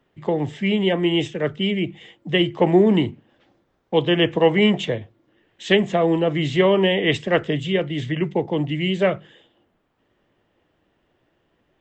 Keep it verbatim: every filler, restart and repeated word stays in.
i confini amministrativi dei comuni o delle province, senza una visione e strategia di sviluppo condivisa,